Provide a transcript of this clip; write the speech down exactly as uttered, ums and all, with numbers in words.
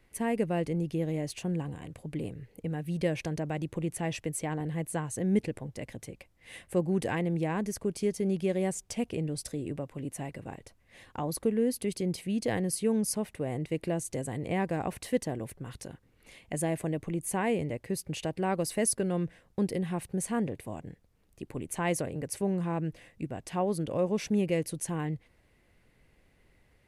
Polizeigewalt in Nigeria ist schon lange ein Problem. Immer wieder stand dabei die Polizeispezialeinheit SARS im Mittelpunkt der Kritik. Vor gut einem Jahr diskutierte Nigerias Tech-Industrie über Polizeigewalt. Ausgelöst durch den Tweet eines jungen Softwareentwicklers, der seinen Ärger auf Twitter Luft machte. Er sei von der Polizei in der Küstenstadt Lagos festgenommen und in Haft misshandelt worden. Die Polizei soll ihn gezwungen haben, über tausend Euro Schmiergeld zu zahlen.